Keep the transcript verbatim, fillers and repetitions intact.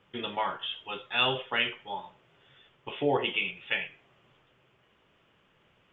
during the march was L. Frank Baum, before he gained fame.